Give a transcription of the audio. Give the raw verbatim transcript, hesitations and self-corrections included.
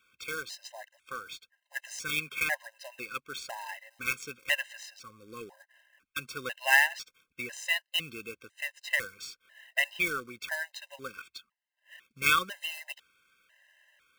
terraces like the first, with the same caverns on the upper side and massive edifices on the lower, until at last the ascent ended at the fifth terrace, and here we turned to the left. Now the view